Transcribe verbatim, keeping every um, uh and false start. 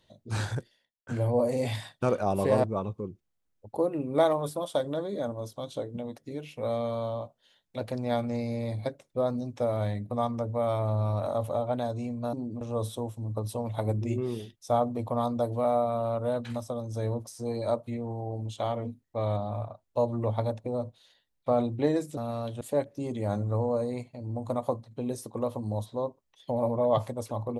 اللي هو ايه. شرقي على فيها غربي على كل. كل، لا انا ما بسمعش اجنبي، انا ما بسمعش اجنبي كتير آه لكن يعني حته بقى ان انت يكون عندك بقى أف- اغاني قديمه، جورج وسوف، ام كلثوم، الحاجات دي. مم. ساعات بيكون عندك بقى راب مثلا زي ويكس، ابيو، مش عارف آه بابلو، حاجات كده. فالبلاي ليست آه فيها كتير، يعني اللي هو ايه، ممكن اخد البلاي ليست كلها في المواصلات وانا مروح كده اسمع كل